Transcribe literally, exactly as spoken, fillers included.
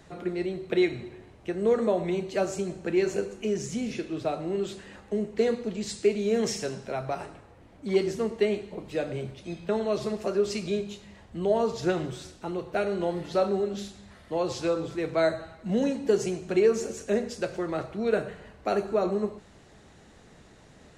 o primeiro emprego, que normalmente as empresas exigem dos alunos um tempo de experiência no trabalho, e eles não têm, obviamente. Então, nós vamos fazer o seguinte, nós vamos anotar o nome dos alunos, nós vamos levar muitas empresas antes da formatura para que o aluno